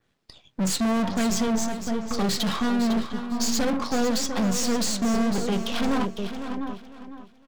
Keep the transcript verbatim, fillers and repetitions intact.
In small places, close to home, so close and so small that they cannot